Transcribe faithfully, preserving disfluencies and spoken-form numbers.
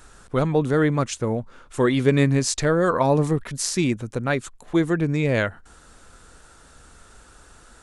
Trembled very much though, for even in his terror Oliver could see that the knife quivered in the air.